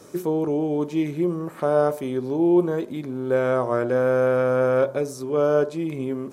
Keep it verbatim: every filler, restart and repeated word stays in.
فروجهم حافظون إلا على أزواجهم